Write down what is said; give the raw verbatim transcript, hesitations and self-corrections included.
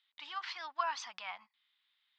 Do you feel worse again?